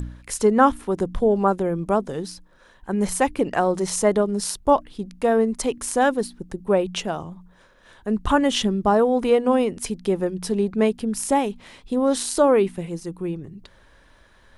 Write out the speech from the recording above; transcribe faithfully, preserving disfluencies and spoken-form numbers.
Enough were the poor mother and brothers, and the second eldest said on the spot he'd go and take service with the Grey Churl, and punish him by all the annoyance he'd give him till he'd make him say he was sorry for his agreement.